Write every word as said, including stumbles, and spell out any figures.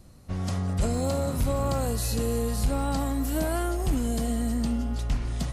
voices on the